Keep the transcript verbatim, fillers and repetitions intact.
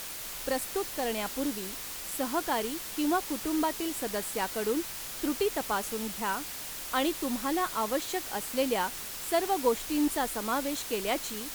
प्रस्तुत करण्यापूर्वी सहकारी किंवा कुटुंबातील सदस्याकडून त्रुटी तपासून घ्या आणि तुम्हाला आवश्यक असलेल्या सर्व गोष्टींचा समावेश केल्याची